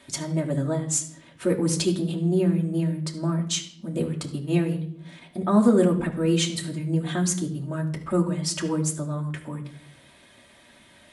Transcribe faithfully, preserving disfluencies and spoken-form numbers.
Time nevertheless, for it was taking him nearer and nearer to March, when they were to be married, and all the little preparations for their new housekeeping marked the progress towards the longed-for